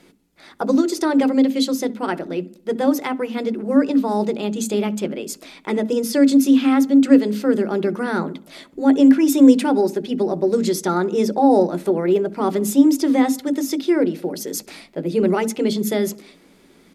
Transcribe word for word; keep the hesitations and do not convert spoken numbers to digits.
A Balochistan government official said privately that those apprehended were involved in anti-state activities and that the insurgency has been driven further underground. What increasingly troubles the people of Balochistan is all authority in the province seems to vest with the security forces that the Human Rights Commission says